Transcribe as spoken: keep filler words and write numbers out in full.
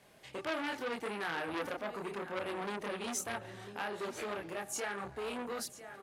E poi un altro veterinario, tra poco vi proporremo un'intervista al dottor Graziano Pengos.